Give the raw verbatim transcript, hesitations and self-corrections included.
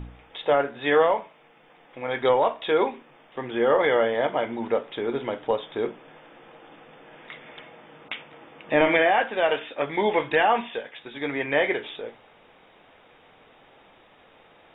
start at zero. I'm going to go up two from zero. Here I am. I've moved up two. This is my plus two. And I'm going to add to that a, a move of down six. This is going to be a negative six.